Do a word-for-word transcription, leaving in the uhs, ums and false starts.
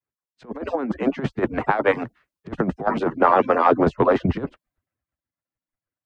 So if anyone's interested in having different forms of non-monogamous relationships,